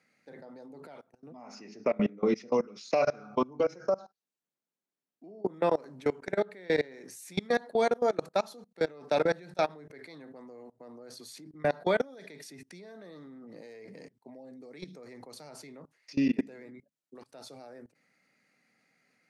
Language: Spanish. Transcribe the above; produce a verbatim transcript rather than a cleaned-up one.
intercambiando cartas, ¿no? Ah, sí, ese también lo hice, o los tazos. ¿Vos jugaste tazos? Uh, no, yo creo que sí me acuerdo de los tazos, pero tal vez yo estaba muy pequeño cuando, cuando eso. Sí, me acuerdo de que existían en, eh, como en Doritos y en cosas así, ¿no? Sí, Que te venían los tazos adentro.